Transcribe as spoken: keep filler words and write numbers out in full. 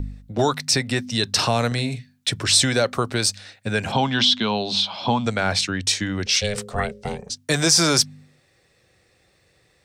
work to get the autonomy to pursue that purpose, and then hone your skills, hone the mastery to achieve great things. And this is a